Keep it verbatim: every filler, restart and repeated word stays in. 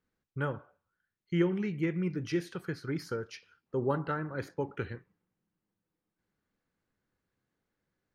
No, he only gave me the gist of his research the one time I spoke to him.